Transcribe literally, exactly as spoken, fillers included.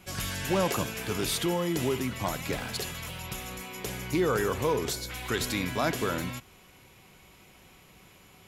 Welcome to the Story-Worthy Podcast. Here are your hosts, Christine Blackburn